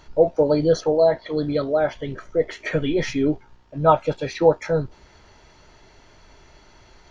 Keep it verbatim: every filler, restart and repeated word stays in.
Hopefully this will actually be a lasting fix to the issue, and not just a short-term